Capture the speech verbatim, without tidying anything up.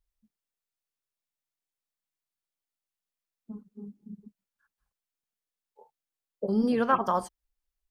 언니 이러다가 나중에